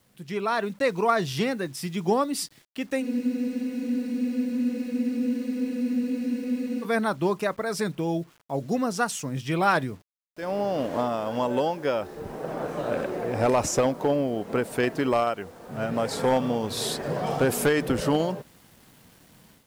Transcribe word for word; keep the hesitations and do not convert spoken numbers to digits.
de Hilário integrou a agenda de Cid Gomes, que tem governador que apresentou algumas ações de Hilário. Tem um, uma, uma longa é, relação com o prefeito Hilário, né? Nós fomos prefeito junto.